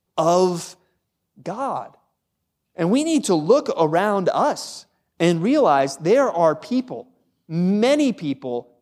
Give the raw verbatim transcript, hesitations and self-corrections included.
of God. And we need to look around us and realize there are people, many people